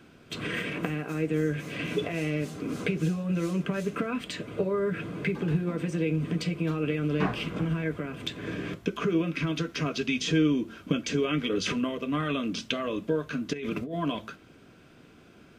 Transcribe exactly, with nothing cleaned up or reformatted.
Uh, either uh, people who own their own private craft or people who are visiting and taking a holiday on the lake on a hire craft. The crew encountered tragedy too when two anglers from Northern Ireland, Darrell Burke and David Warnock,